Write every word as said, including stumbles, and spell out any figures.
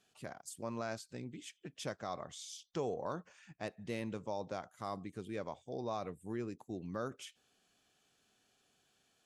podcast. One last thing, be sure to check out our store at dan duval dot com because we have a whole lot of really cool merch.